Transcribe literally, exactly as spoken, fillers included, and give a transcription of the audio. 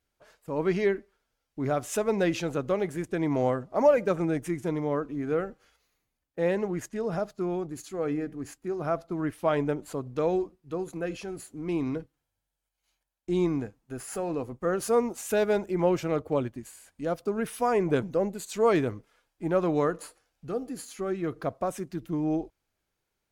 So over here, we have seven nations that don't exist anymore. Amalek doesn't exist anymore either. And we still have to destroy it. We still have to refine them. So though those nations mean in the soul of a person seven emotional qualities. You have to refine them. Don't destroy them. In other words, don't destroy your capacity to